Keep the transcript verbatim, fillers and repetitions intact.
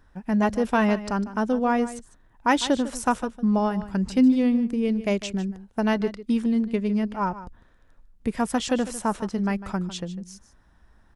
and that if I had done otherwise, I should have suffered more in continuing the engagement than I did even in giving it up, because I should have suffered in my conscience.